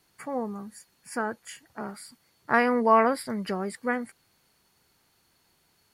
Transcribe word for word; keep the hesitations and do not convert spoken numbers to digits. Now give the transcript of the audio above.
performers such as Ian Wallace and Joyce Grenfell.